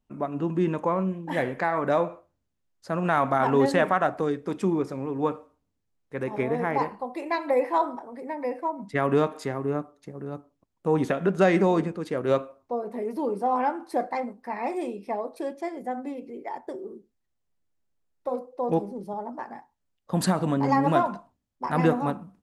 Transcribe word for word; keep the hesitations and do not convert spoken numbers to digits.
bọn zombie nó có nhảy cao ở đâu. Sao lúc nào bà Bạn lùi xe phát nên là tôi tôi chui vào sống lùi luôn. Cái đấy Trời kế đấy ơi, hay đấy. bạn có kỹ năng đấy không? Bạn có kỹ năng đấy không? Treo được, treo được, treo được. Tôi chỉ sợ đứt dây thôi nhưng tôi trèo được. Tôi thấy rủi ro lắm, trượt tay một cái thì khéo chưa chết thì zombie thì đã tự tôi tôi thấy Ô, rủi ro lắm bạn ạ. không sao thôi mà, Bạn làm được nhưng mà không? Bạn làm làm được được mà. không?